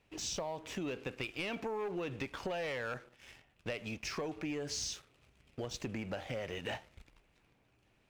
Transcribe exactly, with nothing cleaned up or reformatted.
saw to it that the emperor would declare that Eutropius was to be beheaded.